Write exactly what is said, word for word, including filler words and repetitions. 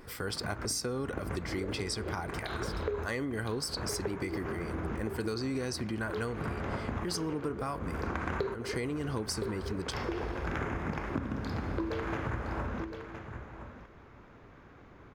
First episode of the Dream Chaser podcast. I am your host, Sydney Baker Green, and for those of you guys who do not know me, here's a little bit about me. I'm training in hopes of making the... T-